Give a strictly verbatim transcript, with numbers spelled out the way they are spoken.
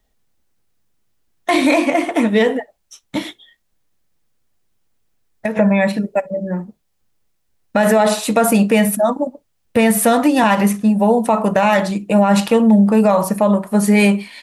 É verdade. Eu também acho que não faria, não. Mas eu acho, tipo assim, pensando, pensando em áreas que envolvam faculdade, eu acho que eu nunca, igual você falou, que você